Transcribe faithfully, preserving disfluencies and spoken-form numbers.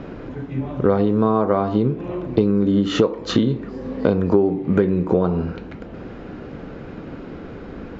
Rahimah Rahim, Eng Lee Seok Chee, and Goh Beng Kwan.